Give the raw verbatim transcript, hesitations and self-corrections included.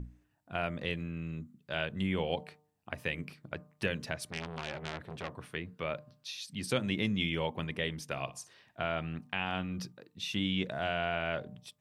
um, in uh, New York, I think. I don't test me on my American geography, but you're certainly in New York when the game starts. Um, and she uh,